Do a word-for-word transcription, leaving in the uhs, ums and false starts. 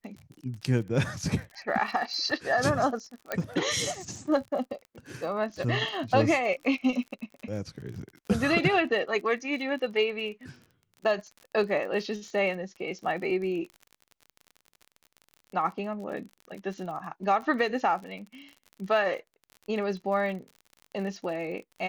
Like, good. That's good. Trash. I don't know. That's so much. So just, okay. That's crazy. What do they do with it? Like, what do you do with a baby? That's okay. Let's just say in this case, my baby. Knocking on wood. Like this is not. Ha- God forbid this happening, but you know, was born in this way, and